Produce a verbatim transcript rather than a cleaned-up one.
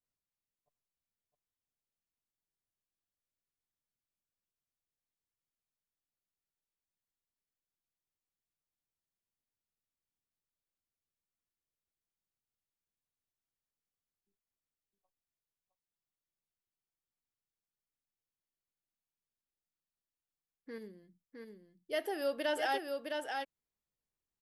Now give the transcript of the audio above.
Hmm, hmm. Ya tabii o biraz Ya er tabii o biraz er